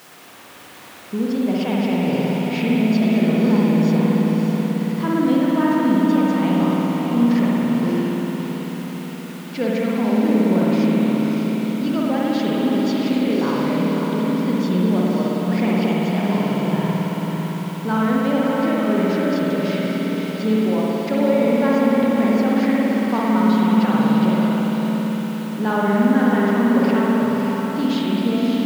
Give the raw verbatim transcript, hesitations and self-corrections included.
如今的善善人，十年前的楼兰人像，他们没能挖出一件财宝，空手而归。这之后又过了十年，一个管理水库的七十岁老人独自骑骆驼从善善前往楼兰。老人没有和任何人说起这事，结果周围人发现他突然消失，慌忙寻找一阵。老人慢慢穿过沙漠，第十天，